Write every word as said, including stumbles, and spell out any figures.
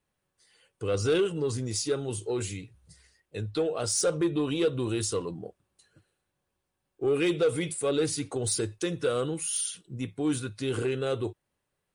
Prazer, nós iniciamos hoje, então, a sabedoria do rei Salomão. O rei David falece com setenta anos, depois de ter reinado